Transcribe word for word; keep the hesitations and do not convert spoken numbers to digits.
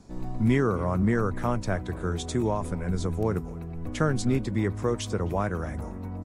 Mirror-on-mirror contact occurs too often and is avoidable. Turns need to be approached at a wider angle.